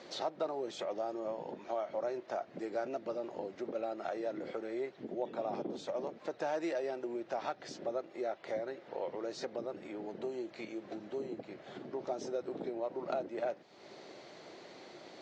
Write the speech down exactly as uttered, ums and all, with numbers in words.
haddana way socdaan muxuu xoreynta deegaano badan oo Jubbaland ayaa la xoreeyay kuwa kala hadda socdo fatahaadii ayaan dhaweytaa hakis badan ayaa keenay oo culays badan iyo wadooyinkii iyo buundooyinkii dhulkan sidaad ogtiin waa dhul aad iyo aad